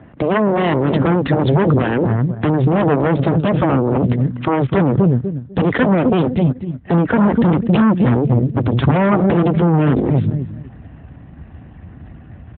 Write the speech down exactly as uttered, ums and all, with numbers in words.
The young man was going to his wigwam, and his mother roasted buffalo meat for his dinner, but he could not eat, and he could not do anything with the twelve beautiful ladies.